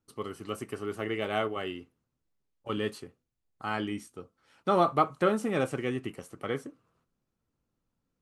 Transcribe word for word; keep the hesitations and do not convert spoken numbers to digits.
por decirlo así, que solo es agregar agua y... o leche. Ah, listo. No, va- va- te voy a enseñar a hacer galletitas, ¿te parece?